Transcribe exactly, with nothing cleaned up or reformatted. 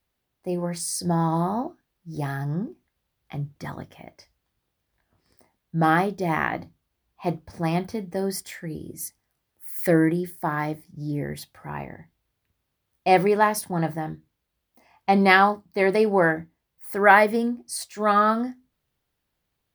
They were small, young, and delicate. My dad had planted those trees thirty-five years prior. Every last one of them. And now there they were, thriving, strong,